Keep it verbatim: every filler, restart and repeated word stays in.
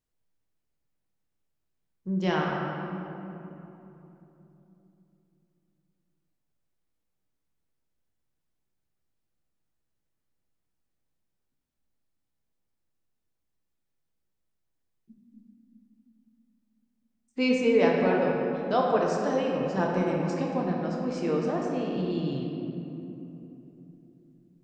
Sí, sí, de acuerdo. No, por eso te digo, o sea, tenemos que ponernos juiciosas y,